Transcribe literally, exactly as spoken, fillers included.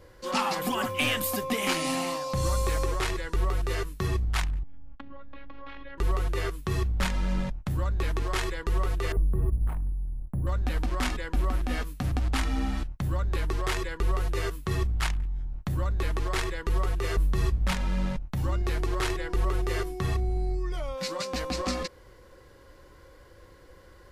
I run Amsterdam. Run them, run them, run them. Run them, run them, run them. Run them, run them, run them. Run them, run them, run them. Run them, run them, run them. Run them, run them, run them. Run them, run them, run them. Run them, run them.